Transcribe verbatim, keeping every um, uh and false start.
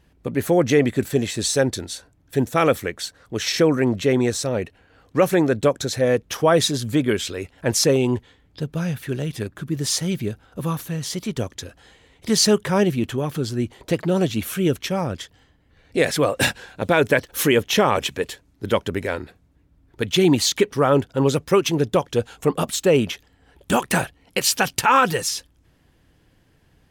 But before Jamie could finish his sentence, Finfaloflix was shouldering Jamie aside, ruffling the doctor's hair twice as vigorously and saying, "The biofulator could be the saviour of our fair city, Doctor. It is so kind of you to offer us the technology free of charge." "Yes, well, about that free of charge bit," the doctor began. But Jamie skipped round and was approaching the doctor from upstage. "Doctor, it's the TARDIS!"